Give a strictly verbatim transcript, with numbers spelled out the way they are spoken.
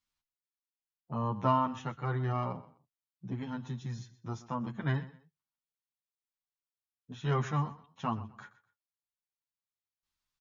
दान शकर या दिगी हांची चीज दस्तां देखने इसी औशा चंक